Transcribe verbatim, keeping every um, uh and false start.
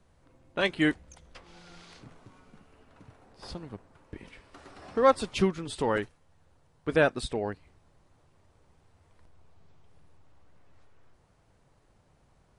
Thank you. Son of a bitch. Who writes a children's story without the story?